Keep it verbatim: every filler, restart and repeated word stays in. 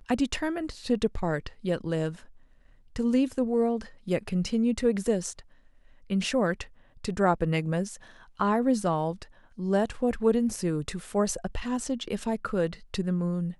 I determined to depart, yet live, to leave the world, yet continue to exist. In short, to drop enigmas, I resolved, let what would ensue, to force a passage, if I could, to the moon.